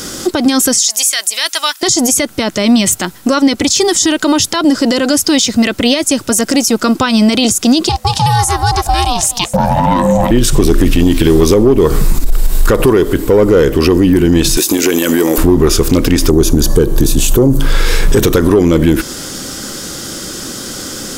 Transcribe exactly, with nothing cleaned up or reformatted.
Он поднялся с шестьдесят девятого на шестьдесят пятое место. Главная причина в широкомасштабных и дорогостоящих мероприятиях по закрытию компании «Норильский никель» никелевых заводов «Норильске». Норильского закрытия никелевого завода, которое предполагает уже в июле месяце снижение объемов выбросов на триста восемьдесят пять тысяч тонн. Этот огромный объем